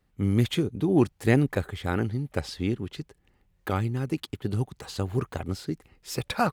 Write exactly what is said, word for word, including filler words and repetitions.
مےٚ چھ دوٗر ترٛین کہکشانن ہٕنٛدۍ تصویر وٕچھتھ کائناتٕکۍ ابتداءک تصور کرنہٕ سۭتۍ سیٹھاہ